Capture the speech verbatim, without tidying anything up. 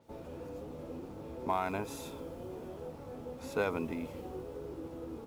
minus seventy